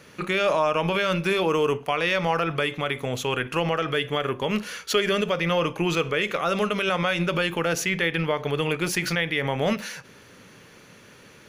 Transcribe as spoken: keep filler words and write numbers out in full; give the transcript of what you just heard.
ரொம்பவே வந்து ஒரு ஒரு பழைய மாடல் பைக் மாதிரி இருக்கும். ஸோ ரெட்ரோ மாடல் பைக் மாதிரி இருக்கும். ஸோ இது வந்து பார்த்தீங்கன்னா ஒரு க்ரூசர் பைக். அது மட்டும் இல்லாமல் இந்த பைக்கோட சீட் ஹைட்டுன்னு பார்க்கும்போது உங்களுக்கு சிக்ஸ் நைன்டி எம்எம்மும்